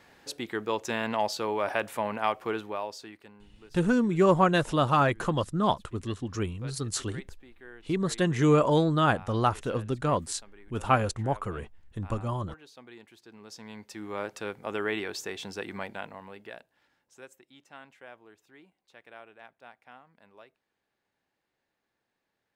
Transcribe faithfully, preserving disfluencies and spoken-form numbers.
Speaker built in, also a headphone output as well, so you can listen. To whom Yoharneth Lahai cometh not with little dreams and sleep, he must endure all night the laughter of the gods, with highest mockery in Pagana. Or just somebody interested in listening to uh, to other radio stations that you might not normally get. So that's the Eton Traveler three. Check it out at app dot com and like.